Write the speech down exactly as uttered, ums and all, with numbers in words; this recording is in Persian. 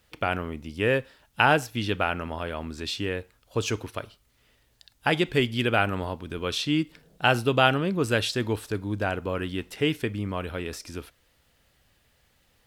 برنامه دیگه از ویژه برنامه‌های آموزشی خودشکوفایی. اگه پیگیر برنامه‌ها بوده باشید، از دو برنامه گذشته گفتگو درباره طیف بیماری‌های اسکیزوفرنی